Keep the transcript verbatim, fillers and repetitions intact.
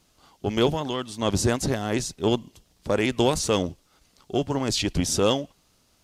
o meu valor dos novecentos reais eu farei doação, ou para uma instituição,